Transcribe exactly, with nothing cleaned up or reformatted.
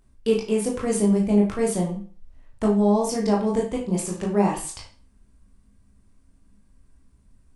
It is a prison within a prison. The walls are double the thickness of the rest.